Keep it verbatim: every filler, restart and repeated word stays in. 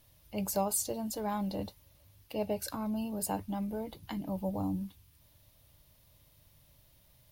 Exhausted and surrounded, Gebek's army was outnumbered and overwhelmed.